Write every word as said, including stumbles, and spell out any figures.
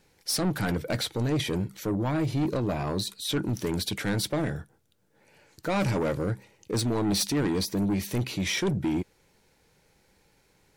some kind of explanation for why he allows certain things to transpire. God, however, is more mysterious than we think he should be.